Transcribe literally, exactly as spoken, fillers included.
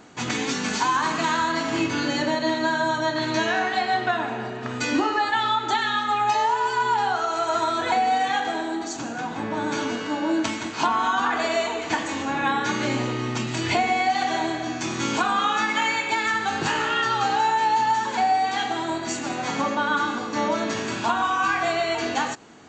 I gotta keep living and loving and learning and burning, moving on down the road. Heaven's where I hope I'm going. Heartache, that's where I've been. Heaven, heartache and the power. Heaven's where I hope I'm going. Heartache, that's